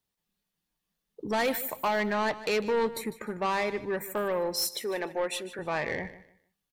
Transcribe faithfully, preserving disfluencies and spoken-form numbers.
Life are not able to provide referrals to an abortion provider.